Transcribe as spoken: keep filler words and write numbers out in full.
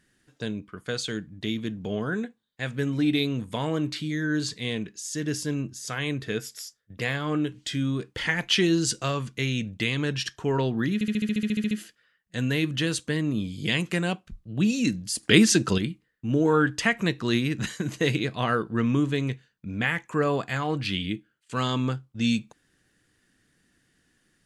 and Professor David Bourne have been leading volunteers and citizen scientists down to patches of a damaged coral reef, and they've just been yanking up weeds, basically. More technically, they are removing macroalgae from the